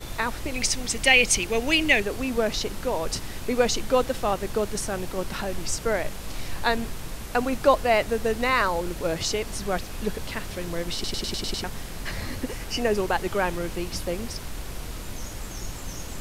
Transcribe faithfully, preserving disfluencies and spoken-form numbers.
our feelings towards a deity? Well, we know that we worship God. We worship God the Father, God the Son, and God the Holy Spirit. Um, and we've got there the, the noun worship. This is where I look at Catherine, wherever she, she, she, she, she, she knows all about the grammar of these things.